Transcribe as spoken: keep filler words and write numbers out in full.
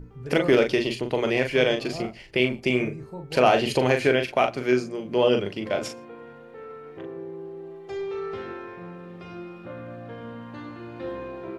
Tranquilo, aqui a gente não toma nem refrigerante, assim. Tem, tem sei lá, a gente toma refrigerante quatro vezes no, no ano aqui em casa.